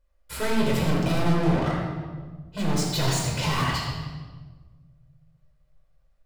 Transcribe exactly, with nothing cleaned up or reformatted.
Afraid of him anymore. He was just a cat.